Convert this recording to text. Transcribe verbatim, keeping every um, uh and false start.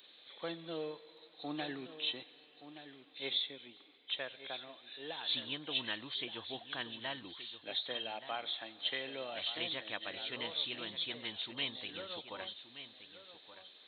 Siguiendo una luz ellos buscan la luz. La estrella que apareció en el cielo enciende en su mente y en su corazón.